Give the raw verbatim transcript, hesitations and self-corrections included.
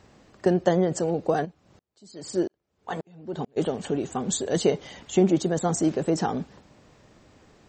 跟担任政务官其实是完全不同的一种处理方式，而且选举基本上是一个非常